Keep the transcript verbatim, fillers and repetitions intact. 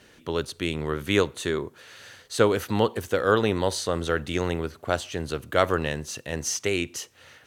people it's being revealed to. So if if the early Muslims are dealing with questions of governance and state,